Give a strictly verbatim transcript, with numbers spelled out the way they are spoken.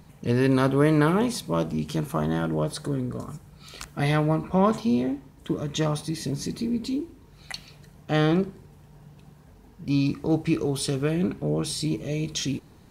It is not very nice, but you can find out what's going on. I have one part here to adjust the sensitivity, and the O P zero seven or C A three.